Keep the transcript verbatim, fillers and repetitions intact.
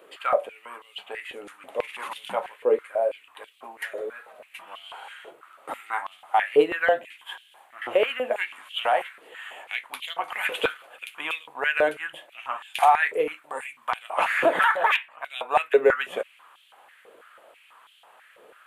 We stopped at a railroad station. We bumped into a couple of freight cars. We got food out of it. I hated onions. Hated onions, right? Like we come across the, the field of red onions. Uh-huh. I ate my butt off. And I loved them every single.